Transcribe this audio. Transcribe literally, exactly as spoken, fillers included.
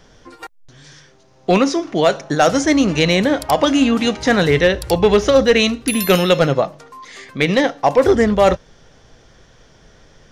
උණුසුම් පුවත් ලදසනින් ගෙනෙන අපගේ YouTube චැනලයට ඔබව සෝදරයෙන් පිළිගනු ලබනවා. මෙන්න අපට දෙන බාර